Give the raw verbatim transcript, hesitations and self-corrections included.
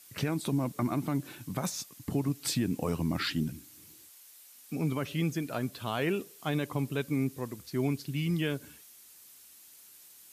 Erklär uns doch mal am Anfang, was produzieren eure Maschinen? Unsere Maschinen sind ein Teil einer kompletten Produktionslinie.